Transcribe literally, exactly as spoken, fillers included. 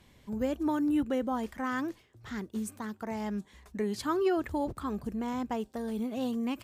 เวทมนต์อยู่บ่อยๆครั้งผ่าน Instagram หรือช่อง YouTube ของคุณแม่ใบเตยนั่นเองนะคะ